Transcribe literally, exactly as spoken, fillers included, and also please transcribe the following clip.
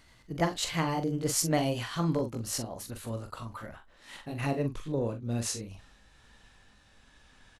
The Dutch had, in dismay, humbled themselves before the conqueror, and had implored mercy.